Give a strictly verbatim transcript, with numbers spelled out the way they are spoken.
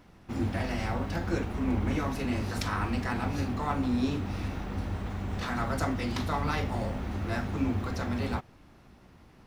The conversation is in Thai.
หยุดได้แล้วถ้าเกิดคุณหนูไม่ยอมเซ็นเอกสารในการรับเงินก้อนนี้ทางเราก็จำเป็นที่ต้องไล่ออกและคุณหนูก็จะไม่ได้รับ